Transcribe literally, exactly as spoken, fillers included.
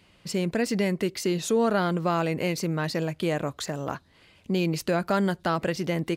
presidentiksi suoraan vaalin ensimmäisellä kierroksella. Niinistöä kannattaa presidentti